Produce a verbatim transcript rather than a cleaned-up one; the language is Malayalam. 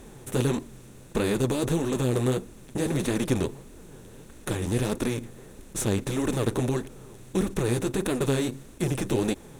സ്ഥലം പ്രേതബാധ ഉള്ളതാണെന്ന് ഞാൻ വിചാരിക്കുന്നു. കഴിഞ്ഞ രാത്രി സൈറ്റിലൂടെ നടക്കുമ്പോൾ ഒരു പ്രേതത്തെ കണ്ടതായി എനിക്ക് തോന്നി.